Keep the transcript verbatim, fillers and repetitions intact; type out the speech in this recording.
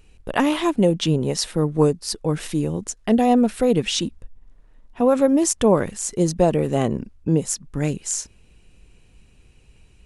But I have no genius for woods or fields, and I am afraid of sheep. However, Miss Doris is better than Miss Brace."